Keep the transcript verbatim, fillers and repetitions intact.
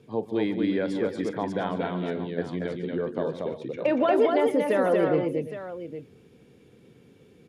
hopefully the uh, Swifties calm down on you as you know that you're a fellow Swiftie. It wasn't necessarily the